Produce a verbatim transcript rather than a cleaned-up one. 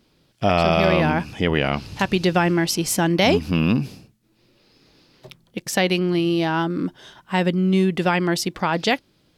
Um, so here we are. Here we are. Happy Divine Mercy Sunday. Mm-hmm. Excitingly, um, I have a new Divine Mercy project